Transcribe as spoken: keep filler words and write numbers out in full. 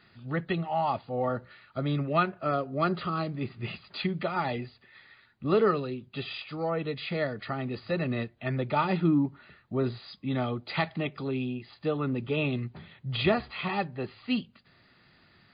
ripping off. Or, I mean, one uh, one time these, these two guys literally destroyed a chair trying to sit in it, and the guy who was, you know, technically still in the game just had the seat.